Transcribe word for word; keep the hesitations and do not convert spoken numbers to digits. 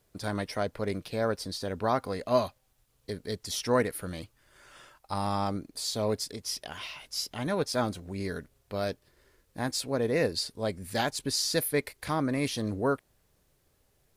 One time I tried putting carrots instead of broccoli. Oh, it, it destroyed it for me. Um, so it's, it's, uh, it's, I know it sounds weird, but that's what it is. Like, that specific combination worked